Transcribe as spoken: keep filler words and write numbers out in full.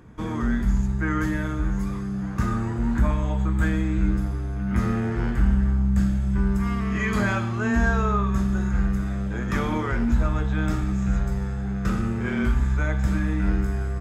Experience, call to me. You have lived, and your intelligence is sexy.